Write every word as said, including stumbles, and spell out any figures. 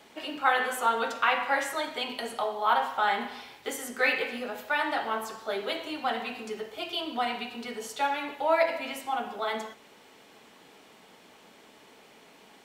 part of the song, which I personally think is a lot of fun. This is great if you have a friend that wants to play with you. One of you can do the picking, one of you can do the strumming, or if you just want to blend